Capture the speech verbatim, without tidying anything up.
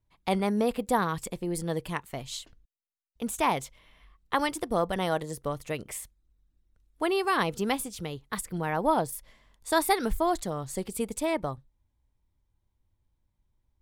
and then make a dart if he was another catfish. Instead, I went to the pub and I ordered us both drinks. When he arrived, he messaged me, asking where I was, so I sent him a photo so he could see the table.